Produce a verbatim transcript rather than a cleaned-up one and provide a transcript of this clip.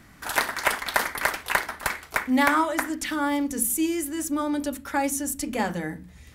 Now is the time to seize this moment of crisis together